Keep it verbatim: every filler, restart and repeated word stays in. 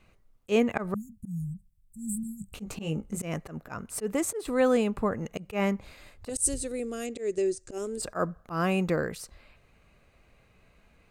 in a red bag does not contain xanthan gum. So this is really important. Again, just as a reminder, those gums are binders.